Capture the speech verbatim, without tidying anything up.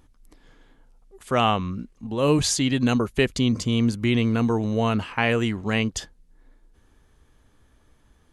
From low-seeded number fifteen teams beating number one highly ranked